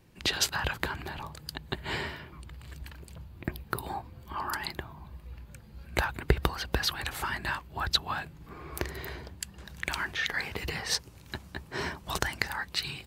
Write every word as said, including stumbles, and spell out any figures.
Just that of gunmetal. Cool. Alright. Talking to people is the best way to find out what's what. Darn straight it is. Well, thanks, Archie.